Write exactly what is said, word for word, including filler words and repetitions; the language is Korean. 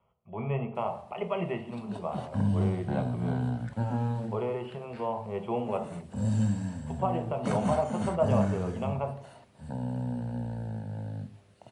못 내니까 빨리빨리 내시는 분들이 많아요. 월요일이나 금요일. 월요일에 쉬는 거 예, 좋은 것 같습니다. 구팔일삼님 엄마랑 서천 다녀왔어요. 인왕산